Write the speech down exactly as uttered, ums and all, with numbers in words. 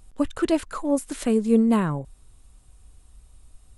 What could have caused the failure now?